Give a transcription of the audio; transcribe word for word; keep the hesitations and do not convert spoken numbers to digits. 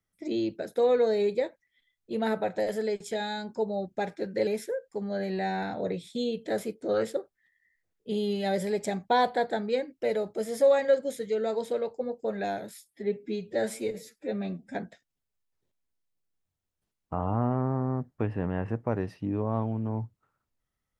tripas, todo lo de ella. Y más aparte de eso le echan como partes de esa, como de las orejitas y todo eso. Y a veces le echan pata también, pero pues eso va en los gustos. Yo lo hago solo como con las tripitas y eso que me encanta. Ah, pues se me hace parecido a uno.